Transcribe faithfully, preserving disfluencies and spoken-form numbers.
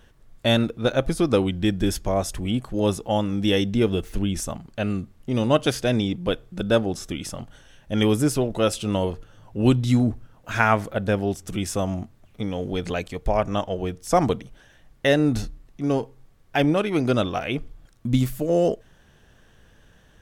And the episode that we did this past week was on the idea of the threesome. And, you know, not just any, but the devil's threesome. And there was this whole question of, would you have a devil's threesome, you know, with like your partner or with somebody? And, you know, I'm not even going to lie. Before